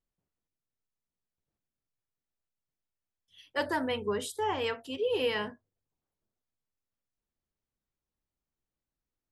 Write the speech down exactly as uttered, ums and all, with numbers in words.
Eu também gostei, eu queria.